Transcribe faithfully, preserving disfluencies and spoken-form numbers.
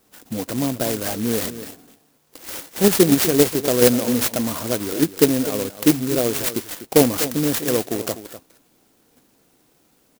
muutamaan päivää myöhemmin. Helsingissä lehtitalojen omistama Radio Ykkönen aloitti virallisesti kolmaskymmenes elokuuta